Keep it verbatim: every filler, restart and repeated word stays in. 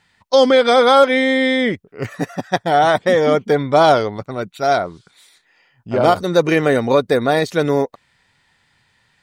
עומר הררי! רותם בר, מה המצב? אנחנו מדברים היום, רותם, מה יש לנו?